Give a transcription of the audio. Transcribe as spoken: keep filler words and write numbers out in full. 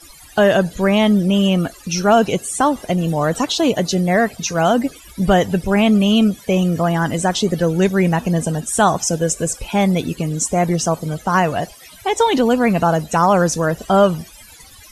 a, a brand name drug itself anymore. It's actually a generic drug, but the brand name thing going on is actually the delivery mechanism itself. So there's this pen that you can stab yourself in the thigh with. And it's only delivering about a dollar's worth of